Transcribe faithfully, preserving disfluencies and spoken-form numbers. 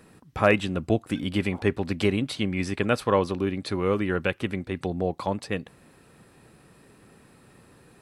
page in the book that you're giving people to get into your music, and that's what I was alluding to earlier about giving people more content.